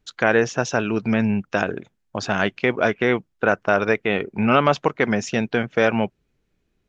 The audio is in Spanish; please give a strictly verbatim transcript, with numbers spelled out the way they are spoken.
buscar esa salud mental. O sea, hay que, hay que tratar de que, no nada más porque me siento enfermo,